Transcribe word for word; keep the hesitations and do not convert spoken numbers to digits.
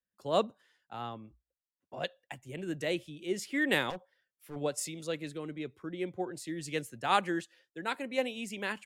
club. Um, but at the end of the day, he is here now for what seems like is going to be a pretty important series against the Dodgers. They're not going to be any easy matchup.